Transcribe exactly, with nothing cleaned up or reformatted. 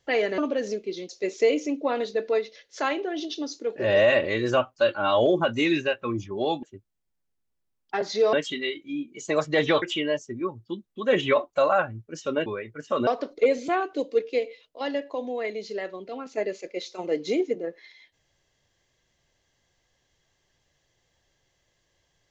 né? No Brasil que a gente fez cinco anos depois sai, então a gente não se preocupa. É, eles, a, a honra deles é ter o jogo. Agiota. E esse negócio de agiota, né? Você viu? Tudo, tudo é agiota lá. Impressionante. É impressionante. Exato, porque olha como eles levam tão a sério essa questão da dívida.